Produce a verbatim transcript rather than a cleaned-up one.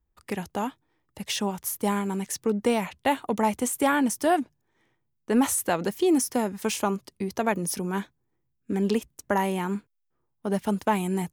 Akkurat da fikk se at stjernene eksploderte og blei til stjernestøv. Det meste av det fine støvet forsvant ut av verdensrommet, men litt blei igjen, og det fant veien ned